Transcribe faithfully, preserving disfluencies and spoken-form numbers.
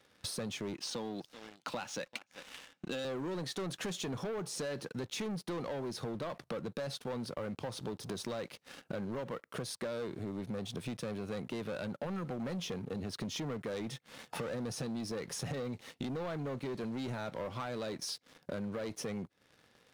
century soul classic. The Rolling Stones' Christian Horde said, "The tunes don't always hold up, but the best ones are impossible to dislike." And Robert Christgau, who we've mentioned a few times, I think, gave it an honourable mention in his consumer guide for M S N Music, saying, "You know I'm no good in rehab or highlights and writing